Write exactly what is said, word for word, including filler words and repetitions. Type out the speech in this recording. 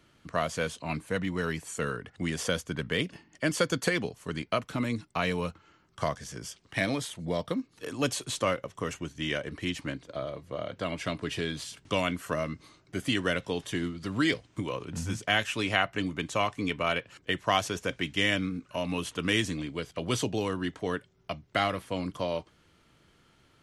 process on February third. We assess the debate and set the table for the upcoming Iowa caucuses. Panelists, welcome. Let's start, of course, with the uh, impeachment of uh, Donald Trump, which has gone from the theoretical to the real. Well, it's, mm-hmm. it's actually happening. We've been talking about it, a process that began almost amazingly with a whistleblower report about a phone call